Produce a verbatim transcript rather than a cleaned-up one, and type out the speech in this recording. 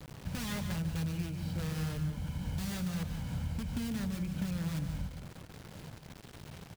five I'm going to use, um, I don't know, fifteen or maybe twenty-one.